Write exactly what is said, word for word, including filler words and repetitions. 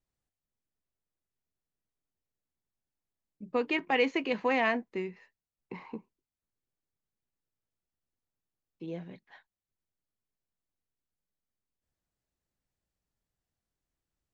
Póker parece que fue antes. Sí, es verdad.